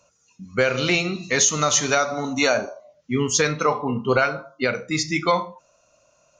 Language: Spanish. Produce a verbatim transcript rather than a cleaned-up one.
Berlín es una ciudad mundial y un centro cultural y artístico